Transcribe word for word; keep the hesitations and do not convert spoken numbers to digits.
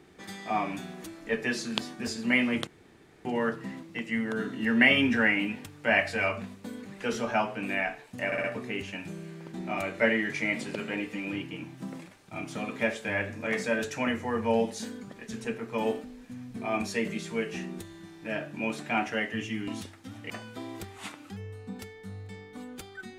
Um, if this is this is mainly for if your your main drain backs up, this will help in that, that application. Uh, better your chances of anything leaking. Um, so to catch that, like I said, it's twenty-four volts. It's a typical um, safety switch that most contractors use.